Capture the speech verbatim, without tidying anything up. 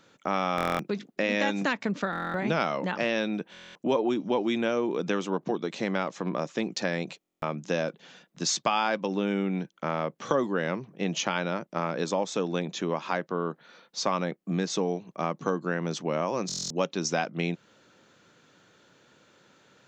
Uh, but and that's not confirmed, right? No. no. And what we what we know, there was a report that came out from a think tank um, that the spy balloon uh, program in China uh, is also linked to a hypersonic missile uh, program as well. And what does that mean?